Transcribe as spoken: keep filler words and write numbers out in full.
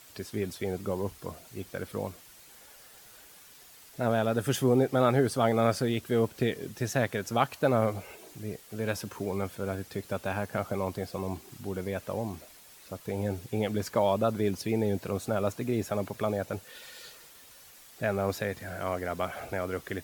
tills vildsvinet gav upp och gick därifrån. När han väl hade försvunnit mellan husvagnarna så gick vi upp till, till säkerhetsvakterna vid, vid receptionen för att vi tyckte att det här kanske är någonting som de borde veta om. Så att ingen, ingen blir skadad. Vildsvin är ju inte de snällaste grisarna på planeten. Det enda de säger till ja grabbar, när jag har druckit lite